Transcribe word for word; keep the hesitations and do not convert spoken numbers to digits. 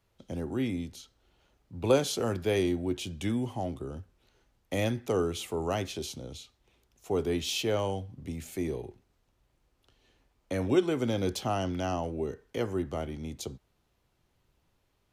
And it reads, "Blessed are they which do hunger and thirst for righteousness, for they shall be filled." And we're living in a time now where everybody needs a